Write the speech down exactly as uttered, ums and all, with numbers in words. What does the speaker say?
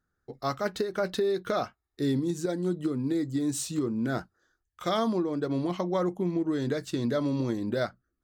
akateekateeka emizannyo gyonna egy'ensi yonna kaamulonda mu mwaka gwa lukumi mu lwenda kyenda mu mwenda